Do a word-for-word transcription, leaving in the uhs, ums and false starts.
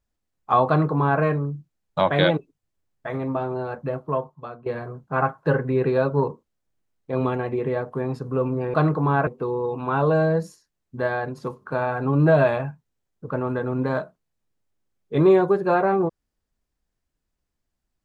Aku kan kemarin Oke. pengen pengen banget develop bagian karakter diri aku, yang mana diri aku yang sebelumnya kan kemarin itu males dan suka nunda ya, suka nunda-nunda. Ini aku sekarang